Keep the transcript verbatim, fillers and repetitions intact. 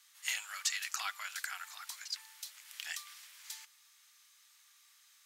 and rotate it clockwise or counterclockwise. Okay.